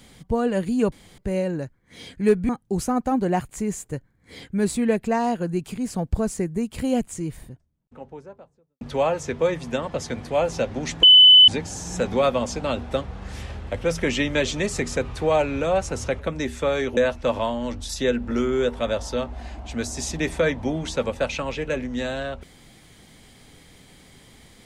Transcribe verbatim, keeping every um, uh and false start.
Paul Riopelle. Le but aux cent ans de l'artiste. Monsieur Leclerc décrit son procédé créatif. Composer à partir d'une toile, c'est pas évident parce qu'une toile, ça bouge pas. La musique, ça doit avancer dans le temps. Fait que là, ce que j'ai imaginé, c'est que cette toile-là, ça serait comme des feuilles vertes, oranges, du ciel bleu à travers ça. Je me suis dit, si les feuilles bougent, ça va faire changer la lumière.